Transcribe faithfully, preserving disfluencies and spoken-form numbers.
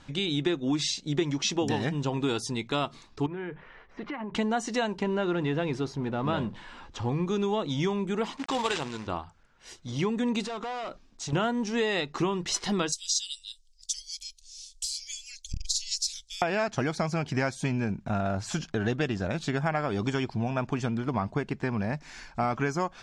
이게 이백오십, 이백육십억 네. 원 정도였으니까 돈을 쓰지 않겠나 쓰지 않겠나 그런 예상이 있었습니다만 네. 정근우와 이용규를 한꺼번에 잡는다. 이용균 기자가 지난주에 그런 비슷한 말씀을 하셨는데 야 전력 상승을 기대할 수 있는 아, 수, 레벨이잖아요. 지금 하나가 여기저기 구멍난 포지션들도 많고 했기 때문에 아, 그래서